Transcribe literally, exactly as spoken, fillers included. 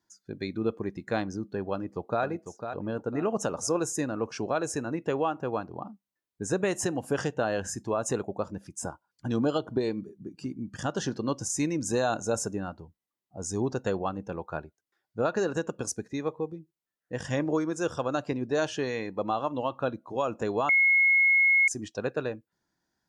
ובעידוד הפוליטיקאים זהות טיוואנית לוקלית, זאת אומרת, אני לא רוצה לחזור לסין, אני לא קשורה לסין, אני טיוואן, טיוואן, טיוואן. וזה בעצם הופך את הסיטואציה לכל כך נפיצה. אני אומר רק, כי מבחינת השלטונות הסינים, זה הסדין האדום, הזהות הטיוואנית הלוקלית. ורק כדי לתת את הפרספקטיבה, קובי, איך הם רואים את זה? בכוונה, כי אני יודע שבמערב נורא קל לקרוא על טיוואן, רוצים להשתלט עליהם.